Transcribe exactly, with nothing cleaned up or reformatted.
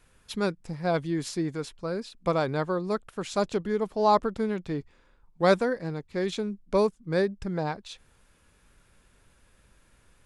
It's meant to have you see this place, but I never looked for such a beautiful opportunity. Weather and occasion both made to match.